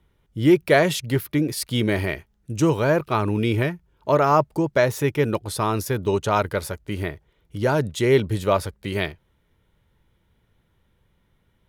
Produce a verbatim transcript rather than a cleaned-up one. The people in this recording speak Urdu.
یہ کیش گفٹنگ اسکیمیں ہیں جو غیر قانونی ہیں اور آپ کو پیسے کے نقصان سے دوچار کر سکتی ہیں یا جیل بھجوا سکتی ہیں۔